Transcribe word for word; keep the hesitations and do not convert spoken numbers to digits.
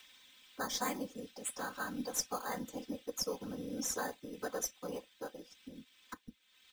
Wahrscheinlich liegt es daran, dass vor allem technikbezogene Newsseiten über das Projekt berichten.